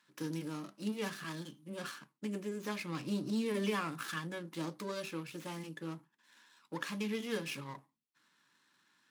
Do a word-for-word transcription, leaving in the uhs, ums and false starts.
的那个音乐含那个含那个那个叫什么音音乐量含的比较多的时候，是在那个我看电视剧的时候。